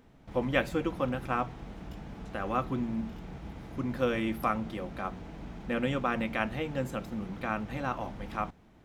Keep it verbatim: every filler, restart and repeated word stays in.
ผมอยากช่วยทุกคนนะครับแต่ว่าคุณคุณเคยฟังเกี่ยวกับแนวนโยบายในการให้เงินสนับสนุนการให้ลาออกไหมครับ